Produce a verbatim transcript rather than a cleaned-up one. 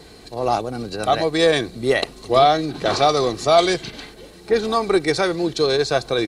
Hola, buenas noches, Andrés. ¿Estamos bien? Bien. Juan Casado González, que es un hombre que sabe mucho de esas tradiciones.